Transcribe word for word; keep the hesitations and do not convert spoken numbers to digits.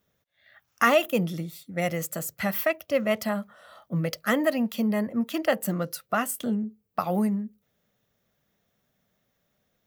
Eigentlich wäre es das perfekte Wetter, um mit anderen Kindern im Kinderzimmer zu basteln, bauen